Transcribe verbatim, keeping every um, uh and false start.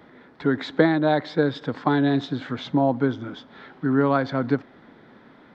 to expand access to finances for small business. We realize how difficult